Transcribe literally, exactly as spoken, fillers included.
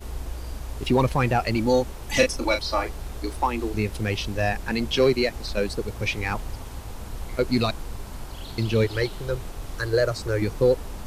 If you want to find out any more, head to the website. You'll find all the information there, and enjoy the episodes that we're pushing out. Hope you like, enjoyed making them, and let us know your thoughts.